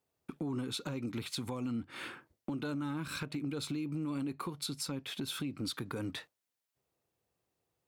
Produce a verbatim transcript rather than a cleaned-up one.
ohne es eigentlich zu wollen, und danach hatte ihm das Leben nur eine kurze Zeit des Friedens gegönnt.